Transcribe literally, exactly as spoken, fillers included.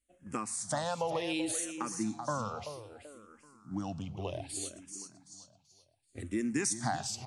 the families of the earth will be blessed. And in this passage,